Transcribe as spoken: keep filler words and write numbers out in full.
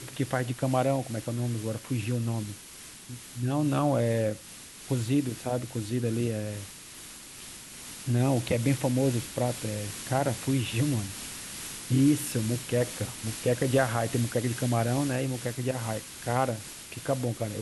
que faz de camarão, como é que é o nome agora? Fugiu o nome. Não, não, é cozido, sabe? Cozido ali é. Não, o que é bem famoso esse prato é. Cara, fugiu, mano. Isso, muqueca. Muqueca de arraia. Tem muqueca de camarão, né? E muqueca de arraia. Cara, fica bom, cara.